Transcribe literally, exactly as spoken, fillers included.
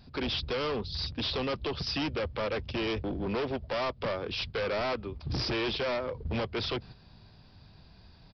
Cristãos estão na torcida para que o novo Papa esperado seja uma pessoa